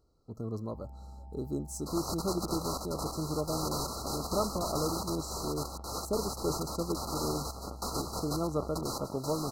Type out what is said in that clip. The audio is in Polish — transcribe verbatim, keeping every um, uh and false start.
o tę rozmowę. Więc tu nie chodzi tylko właśnie o to cenzurowanie Trumpa, ale również serwis społecznościowy, który, który miał zapewniać taką wolność